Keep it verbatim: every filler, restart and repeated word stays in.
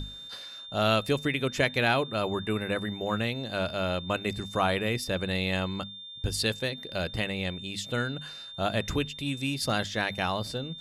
Uh, feel free to go check it out. Uh, we're doing it every morning, uh, uh, Monday through Friday, seven a.m. Pacific, uh, ten a.m. Eastern, uh, at Twitch T V slash Jack Allison.